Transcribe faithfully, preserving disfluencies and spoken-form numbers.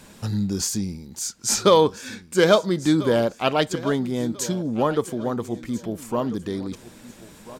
on the scenes. So to help me do that, I'd like to bring in two wonderful, wonderful people from The Daily